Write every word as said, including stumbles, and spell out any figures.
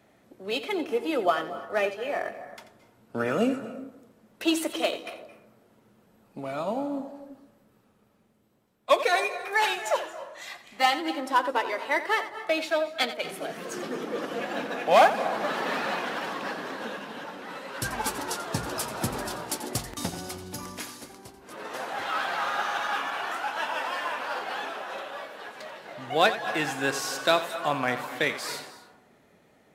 We can give you one right here. Really? Piece of cake. Well... Okay. Great. Then we can talk about your haircut, facial, and facelift. What? What is this stuff on my face?